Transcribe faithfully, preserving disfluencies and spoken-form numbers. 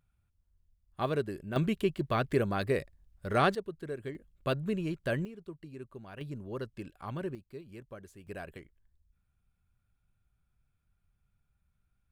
அவரது நம்பிக்கைக்குப் பாத்திரமாக, ராஜபுத்திரர்கள் பத்மினியை தண்ணீர் தொட்டி இருக்கும் அறையின் ஓரத்தில் அமர வைக்க ஏற்பாடு செய்கிறார்கள்.